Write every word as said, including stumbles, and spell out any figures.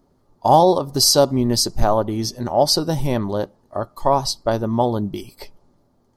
All of the sub-municipalities and also the hamlet are crossed by the Molenbeek.